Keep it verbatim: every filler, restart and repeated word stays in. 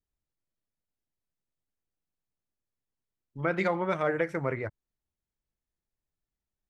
मैं दिखाऊंगा मैं हार्ट अटैक से मर गया।